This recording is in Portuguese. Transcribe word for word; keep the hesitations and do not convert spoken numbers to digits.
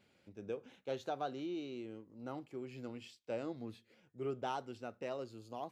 entendeu? Que a gente estava ali, não que hoje não estamos grudados na telas dos nossos